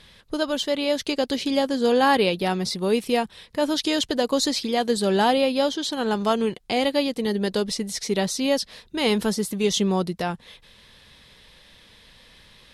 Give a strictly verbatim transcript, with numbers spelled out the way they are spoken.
που θα προσφέρει έως και εκατό χιλιάδες δολάρια για άμεση βοήθεια, καθώς και έως πεντακόσιες χιλιάδες δολάρια για όσους αναλαμβάνουν έργα για την αντιμετώπιση της ξηρασίας με έμφαση στη βιωσιμότητα.